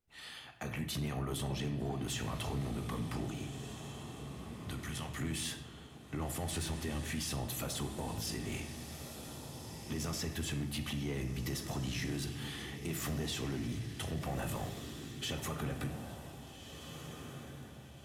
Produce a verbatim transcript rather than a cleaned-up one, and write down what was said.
agglutiné en losange émeraude sur un trognon de pommes pourries. De plus en plus, l'enfant se sentait impuissante face aux hordes ailées. Les insectes se multipliaient à une vitesse prodigieuse et fondaient sur le lit, trompe en avant, chaque fois que la petite